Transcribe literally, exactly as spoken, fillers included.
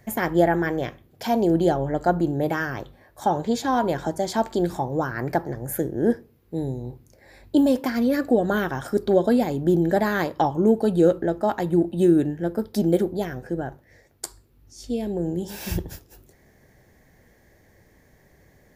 ภาษาเยอรมันเนี่ยแค่นิ้วเดียวแล้วก็บินไม่ได้ของที่ชอบเนี่ยเขาจะชอบกินของหวานกับหนังสืออืมอเมริกานี่น่ากลัวมากอะคือตัวก็ใหญ่บินก็ได้ออกลูกก็เยอะแล้วก็อายุยืนแล้วก็กินได้ทุกอย่างคือแบบเชี่ยมึงนี่